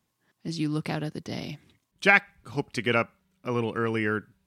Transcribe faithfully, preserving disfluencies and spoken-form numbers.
as you look out at the day. Jack hoped to get up a little earlier